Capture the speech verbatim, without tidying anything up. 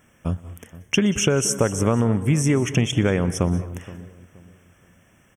czyli przez tak zwaną wizję uszczęśliwiającą.